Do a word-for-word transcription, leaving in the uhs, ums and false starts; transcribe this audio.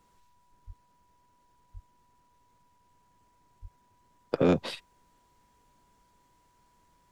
Euh,